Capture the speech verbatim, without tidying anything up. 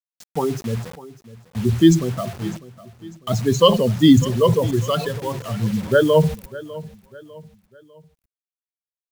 point letter, the phase point and phase point and phase. As a result of this, a lot of research efforts have been developed, developed, developed, developed.